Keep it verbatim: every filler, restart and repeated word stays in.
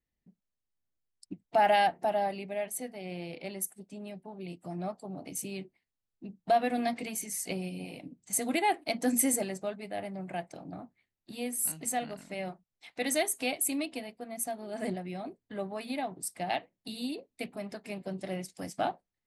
para, para librarse del escrutinio público, ¿no? Como decir, va a haber una crisis eh, de seguridad, entonces se les va a olvidar en un rato, ¿no? Y es, es algo Ujú. feo. Pero ¿sabes qué? Sí me quedé con esa duda del avión, lo voy a ir a buscar y te cuento qué encontré después, ¿va?